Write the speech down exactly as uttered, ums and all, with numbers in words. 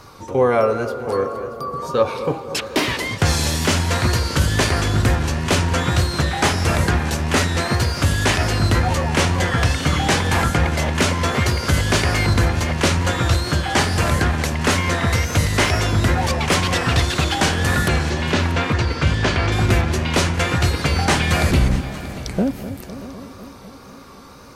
pour out of this port. So.